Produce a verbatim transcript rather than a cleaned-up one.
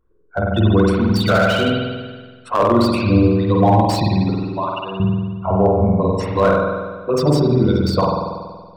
After the waiting distraction, fathers and children belong to the Locked In, our welcome both, but let's also do it as a song.